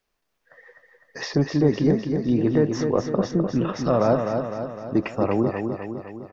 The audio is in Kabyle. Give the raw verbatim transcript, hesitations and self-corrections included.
Asentel-agi yegla-d s waṭas n lexsarat deg terwiḥt.